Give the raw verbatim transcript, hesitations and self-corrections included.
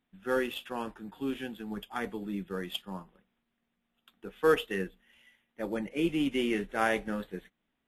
very strong conclusions in which I believe very strongly. The first is that when A D D is diagnosed as